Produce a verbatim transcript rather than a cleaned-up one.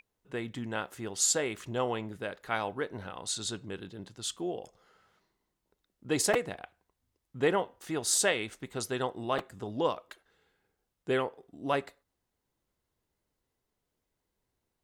they do not feel safe knowing that Kyle Rittenhouse is admitted into the school. They say that. They don't feel safe because they don't like the look. They don't like